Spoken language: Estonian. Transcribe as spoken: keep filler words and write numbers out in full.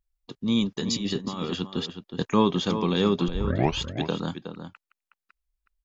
nii intensiivset maakasutust, et loodusel pole jõudu puust pidada.